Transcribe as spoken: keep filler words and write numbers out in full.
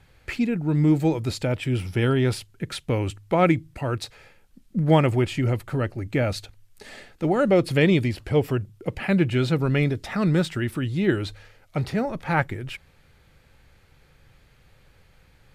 repeated removal of the statue's various exposed body parts, one of which you have correctly guessed. The whereabouts of any of these pilfered appendages have remained a town mystery for years, until a package